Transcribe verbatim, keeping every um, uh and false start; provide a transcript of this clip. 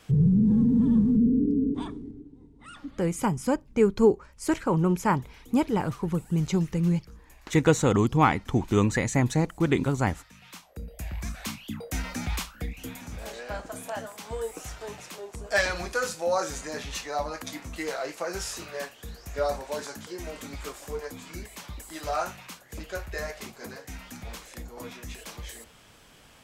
tới sản xuất, tiêu thụ, xuất khẩu nông sản, nhất là ở khu vực miền Trung Tây Nguyên. Trên cơ sở đối thoại, Thủ tướng sẽ xem xét quyết định các giải pháp. É, muitas vozes, né? A gente grava aqui porque aí faz assim, né? Grava a voz aqui, monta o microfone aqui e lá fica a técnica, né? Onde fica a gente